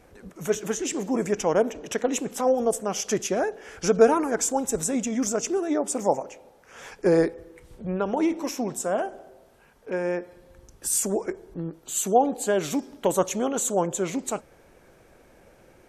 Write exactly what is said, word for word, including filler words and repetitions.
Weszliśmy w góry wieczorem, czekaliśmy całą noc na szczycie, żeby rano, jak słońce wzejdzie, już zaćmione, je obserwować. Na mojej koszulce słońce, to zaćmione słońce rzuca